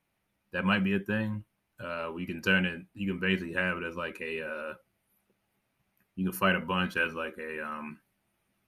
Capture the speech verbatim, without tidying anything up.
that might be a thing. Uh, we can turn it. You can basically have it as like a. Uh, you can fight a bunch as like a um,